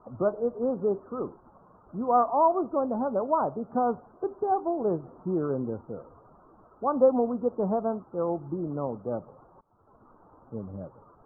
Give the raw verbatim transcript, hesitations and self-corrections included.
But it is a truth. You are always going to have that. Why? Because the devil is here in this earth. One day when we get to heaven, there will be no devil in heaven.